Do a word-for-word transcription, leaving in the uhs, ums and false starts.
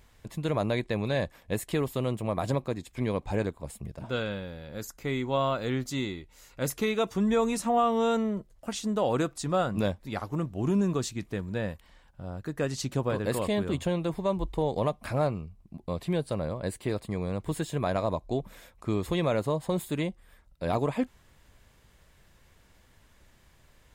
팀들을 만나기 때문에 에스케이로서는 정말 마지막까지 집중력을 발휘해야 될 것 같습니다. 네, 에스케이와 엘지. 에스케이가 분명히 상황은 훨씬 더 어렵지만 네. 또 야구는 모르는 것이기 때문에 끝까지 지켜봐야 될 것 같고요. 에스케이는 또 이천 년대 후반부터 워낙 강한 어, 팀이었잖아요. 에스케이 같은 경우에는 포스트시즌을 많이 나가봤고 그 소위 말해서 선수들이 야구를 할